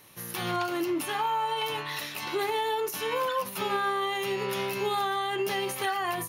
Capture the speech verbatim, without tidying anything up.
fall and die. Plan to find what makes us